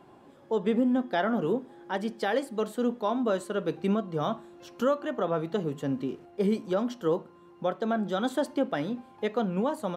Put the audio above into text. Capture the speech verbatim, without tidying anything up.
और विभिन्न कारणरू आज चालीस वर्षरू कम बयसर व्यक्ति मध्य स्ट्रोक रे प्रभावित होउछंती। एही यंग स्ट्रोक वर्तमान जनस्वास्थ्य पई एक नुआ